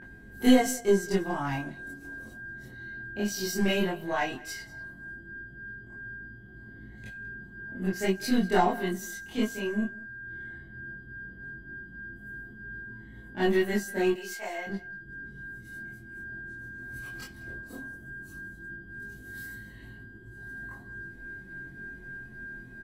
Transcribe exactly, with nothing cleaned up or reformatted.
This is divine. It's just made of light. It looks like two dolphins kissing under this lady's head.